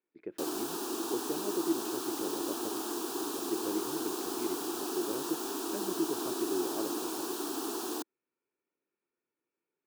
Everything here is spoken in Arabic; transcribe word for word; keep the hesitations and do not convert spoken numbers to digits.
الكافيين واستعادة نشاطك وطاقتك واستبدالهم بالكثير من المشروبات التي تحافظ على صحتك.